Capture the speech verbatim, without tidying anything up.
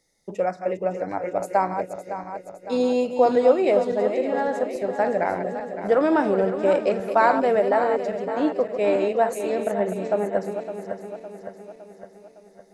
mucho las películas de Marvel, bastante. Y cuando yo vi eso, o sea, yo tenía una decepción tan grande. Yo no me imagino el que es fan de verdad de chiquitico que iba siempre religiosamente a su